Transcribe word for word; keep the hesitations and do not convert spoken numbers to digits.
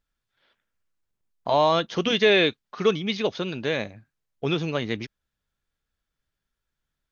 아, 저도 이제 그런 이미지가 없었는데, 어느 순간 이제